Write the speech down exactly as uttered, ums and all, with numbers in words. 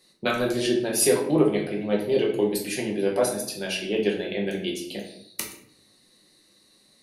Нам надлежит на всех уровнях принимать меры по обеспечению безопасности нашей ядерной энергетики.